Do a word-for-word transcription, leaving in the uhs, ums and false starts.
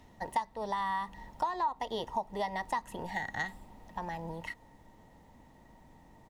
หลังจากตุลาก็รอไปอีกหกเดือนนับจากสิงหาประมาณนี้ค่ะ